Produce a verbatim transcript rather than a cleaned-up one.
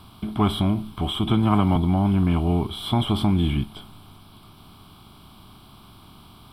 Poisson pour soutenir l'amendement numéro cent soixante-dix-huit.